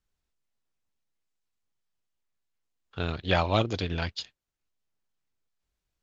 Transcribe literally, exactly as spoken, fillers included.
Ha, ya vardır illaki.